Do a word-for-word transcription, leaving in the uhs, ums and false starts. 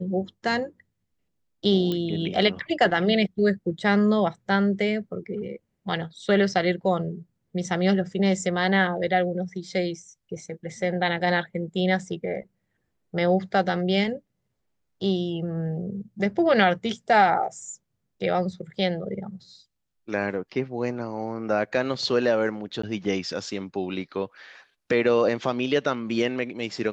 me gustan. Uy, qué Y lindo. electrónica también estuve escuchando bastante porque, bueno, suelo salir con mis amigos los fines de semana a ver algunos D Js que se presentan acá en Argentina, así que me gusta también. Y mm, después, bueno, artistas que van surgiendo, digamos. Claro, qué buena onda. Acá no suele haber muchos D Js así en público, pero en familia también me, me hicieron